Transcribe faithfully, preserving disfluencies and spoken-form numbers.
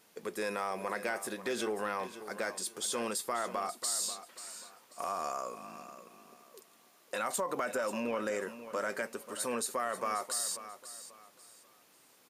But then um, when I got to the digital realm, I got this PreSonus Firebox. Um, and I'll talk about that more later. But I got the PreSonus Firebox.